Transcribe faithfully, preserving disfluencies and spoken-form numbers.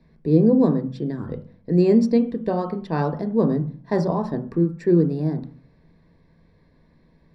Being a woman, she nodded, and the instinct of dog and child and woman has often proved true in the end.